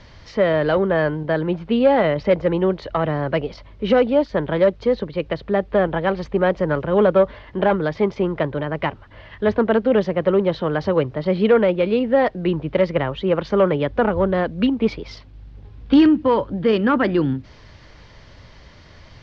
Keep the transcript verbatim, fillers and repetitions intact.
La una del migdia, setze minuts, hora Begués. Joies, en rellotges, objectes plata, en regals estimats en el regulador, Rambla cent cinc, cantonada Carme. Les temperatures a Catalunya són les següents. A Girona i a Lleida, vint-i-tres graus, i a Barcelona i a Tarragona, vint-i-sis. Tiempo de Nova Llum.